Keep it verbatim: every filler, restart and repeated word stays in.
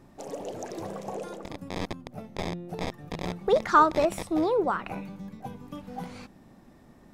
We call this Newater.